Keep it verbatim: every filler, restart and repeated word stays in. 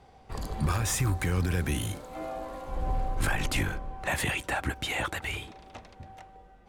Brassé au cœur de l'abbaye. Val-Dieu, la véritable pierre d'abbaye.